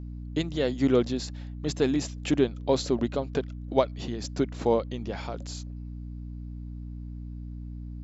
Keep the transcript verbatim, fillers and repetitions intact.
India eulogist Mister Lee's children also recounted what he stood for in their hearts.